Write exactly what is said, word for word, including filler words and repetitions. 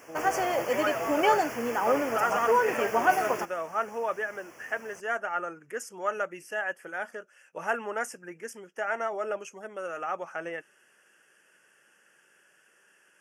사실 애들이 보면은 돈이 나오는 거잖아. 후원이 되고 하는 거잖아. وهل هو بيعمل حمل زيادة على الجسم ولا بيساعد في الآخر؟ وهل مناسب للجسم بتاعنا ولا مش مهم نلعبه حاليا؟